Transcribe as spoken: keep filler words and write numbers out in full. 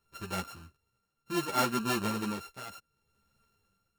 production. He is arguably one of the most top